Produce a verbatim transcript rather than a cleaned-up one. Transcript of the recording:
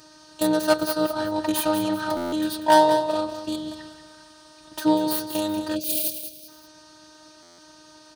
In this episode, I will be showing you how to use all of the tools in this